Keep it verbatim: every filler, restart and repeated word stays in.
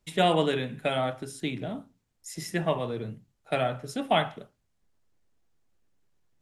Sisli havaların karartısıyla sisli havaların karartısı farklı.